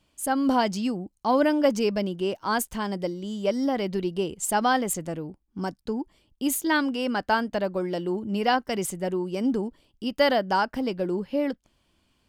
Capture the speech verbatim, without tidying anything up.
ಸಂಭಾಜಿಯು ಔರಂಗಜೇಬನಿಗೆ ಆಸ್ಥಾನದಲ್ಲಿ ಎಲ್ಲರೆದುರಿಗೆ ಸವಾಲೆಸೆದರು ಮತ್ತು ಇಸ್ಲಾಂಗೆ ಮತಾಂತರಗೊಳ್ಳಲು ನಿರಾಕರಿಸಿದರು ಎಂದು ಇತರ ದಾಖಲೆಗಳು ಹೇಳುತ್ತವೆ.